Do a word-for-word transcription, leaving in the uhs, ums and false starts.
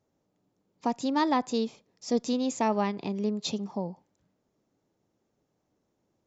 Fatimah Lateef Surtini Sarwan and Lim Cheng Hoe